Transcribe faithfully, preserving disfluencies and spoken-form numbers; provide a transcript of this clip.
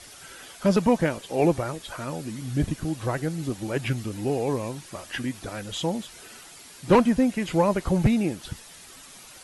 has a book out all about how the mythical dragons of legend and lore are actually dinosaurs. Don't you think it's rather convenient?